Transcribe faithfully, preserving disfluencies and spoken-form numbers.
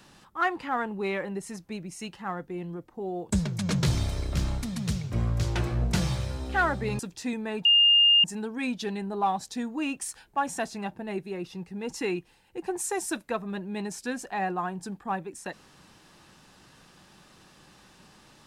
I'm Karen Weir and this is B B C Caribbean Report. Caribbeans of two major in the region in the last two weeks by setting up an aviation committee. It consists of government ministers, airlines and private sector